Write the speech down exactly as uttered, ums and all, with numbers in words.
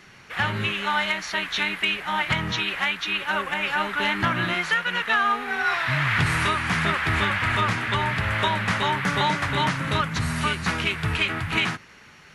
L E I S H A V I N G A G O A L, Glenolin is having a go. Foot, foot, foot, foot, ball, ball, ball, ball, ball, foot, foot, kick, kick, kick.